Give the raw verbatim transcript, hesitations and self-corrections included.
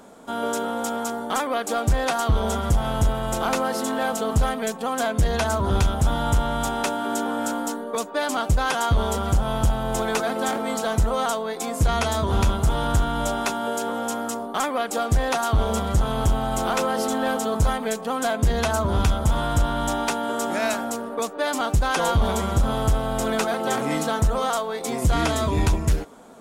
Un roi doit me là-haut. Un roi s'il lève au camion, la met là-haut. Propé ma cara-haut. For the right time means I know how we inside là-haut. Un roi doit me là-haut. Un roi s'il lève au camion, la met là-haut. Propé ma cara-haut. For the right time means I know how we inside là-haut.